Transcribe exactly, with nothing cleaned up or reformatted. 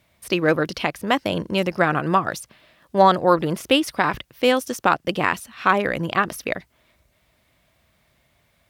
STEY rover detects methane near the ground on Mars, while an orbiting spacecraft fails to spot the gas higher in the atmosphere.